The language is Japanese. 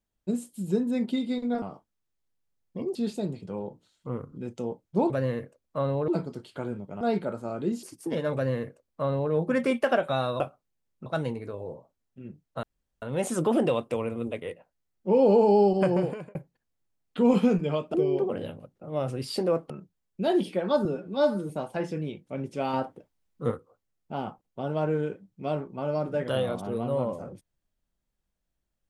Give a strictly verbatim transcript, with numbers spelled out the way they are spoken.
面接全然経験が練習したいんだけど、うん。えっと、どんなね、あの、俺、どんなこと聞かれるのかなないからさ、練習ね、なんかね、あの、俺遅れて行ったからかわかんないんだけど、うん。あの面接ごふんで終わって、俺の分だけ。おおおおおごふんで終わった。どころじゃなかった。まあ、そう一瞬で終わった。何聞かれまず、まずさ、最初に、こんにちはって。うん。あ、まるまる、まるまる大学のまるまるさんです。